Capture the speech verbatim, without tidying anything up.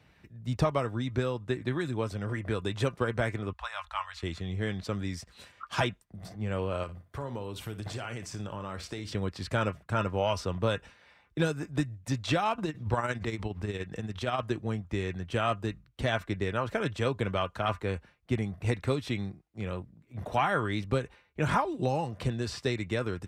you talk about a rebuild. There really wasn't a rebuild. They jumped right back into the playoff conversation. You're hearing some of these hype, you know, uh, promos for the Giants in, on our station, which is kind of kind of awesome. But you know, the, the the job that Brian Daboll did, and the job that Wink did, and the job that Kafka did. And I was kind of joking about Kafka getting head coaching, you know, inquiries. But you know, how long can this stay together at the